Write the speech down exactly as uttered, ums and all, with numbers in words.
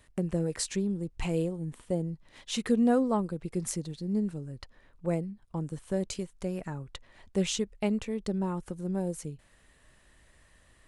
and though extremely pale and thin, she could no longer be considered an invalid, when, on the thirtieth day out, their ship entered the mouth of the Mersey.